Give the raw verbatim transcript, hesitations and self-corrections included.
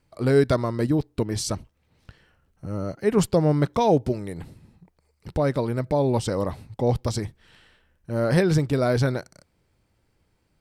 löytämämme juttu, missä edustamamme kaupungin paikallinen palloseura kohtasi helsinkiläisen